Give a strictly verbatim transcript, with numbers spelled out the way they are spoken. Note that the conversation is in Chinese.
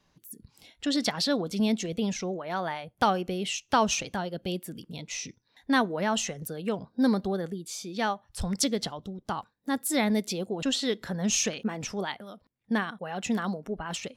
就是假设我今天决定说我要来倒一杯倒水到一个杯子里面去，那我要选择用那么多的力气要从这个角度倒，那自然的结果就是可能水满出来了，那我要去拿抹布把水